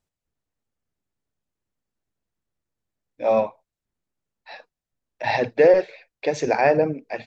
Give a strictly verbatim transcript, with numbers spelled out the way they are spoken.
اه. هداف كأس العالم